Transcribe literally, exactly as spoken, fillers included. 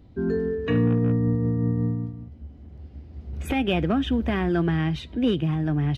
Szeged vasútállomás, végállomás.